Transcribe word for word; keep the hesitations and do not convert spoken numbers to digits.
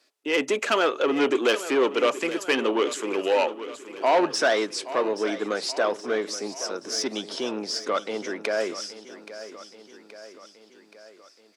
Yeah, it did come a, a little bit left field, but I think it's been in the works for a little while. I would say it's probably the most stealth move since uh, the Sydney Kings got Andrew Gaze.